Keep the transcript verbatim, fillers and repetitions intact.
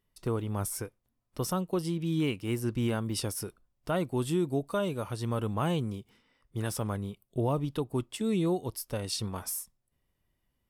しております。どさんこ ジービーエー ゲイズビーアンビシャスだいごじゅうごかいが始まる前に皆様にお詫びとご注意をお伝えします。